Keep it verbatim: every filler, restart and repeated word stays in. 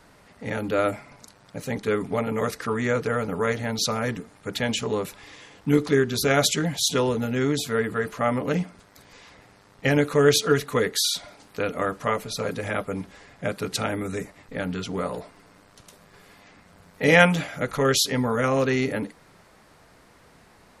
And uh, I think the one in North Korea there on the right-hand side, potential of nuclear disaster, still in the news very, very prominently. And, of course, earthquakes that are prophesied to happen at the time of the end as well. And, of course, immorality and